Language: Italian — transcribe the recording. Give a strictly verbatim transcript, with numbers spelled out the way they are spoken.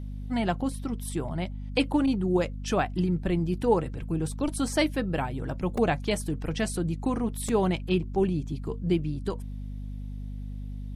nella costruzione e con i due, cioè l'imprenditore per cui lo scorso sei febbraio la procura ha chiesto il processo di corruzione e il politico De Vito,